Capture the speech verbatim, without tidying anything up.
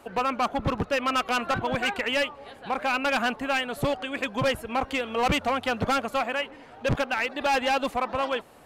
badan baa ku burburtay mana qaan dabka wixii kiciyay marka annaga hantida in suuqi wixii gubays markii laba iyo toban kan dukaanka soo xiray dhibka dhacay dhib aad iyo aad u fara badan way